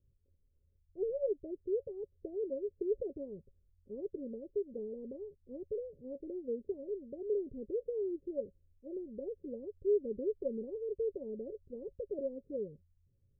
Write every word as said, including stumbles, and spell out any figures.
અહીં ઉપસ્થિત આપ સૌને સુપ્રભાત. આ ત્રિમાસિક ગાળામાં આપણે આપણું વેચાણ બમણું થતું જોયું છે અને દસ લાખથી વધુ પુનરાવર્તિત ઓર્ડર પ્રાપ્ત કર્યા છે.